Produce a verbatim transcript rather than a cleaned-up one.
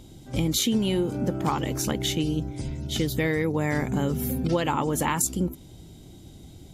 And she knew the products, like she, she was very aware of what I was asking